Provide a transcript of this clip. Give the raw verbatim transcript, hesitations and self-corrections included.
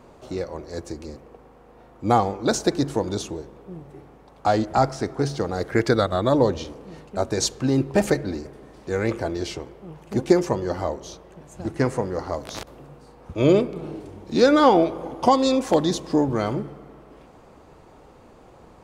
here on earth again. Now, let's take it from this way. Okay. I asked a question, I created an analogy okay. that explained perfectly the reincarnation. Okay. You came from your house. Exactly. You came from your house. Yes. Hmm? You know, coming for this program,